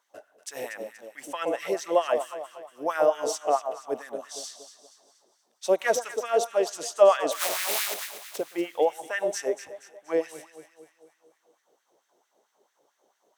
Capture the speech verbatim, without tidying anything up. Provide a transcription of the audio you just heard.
to him, we find that his life wells up within us. So I guess the first place to start is to be authentic with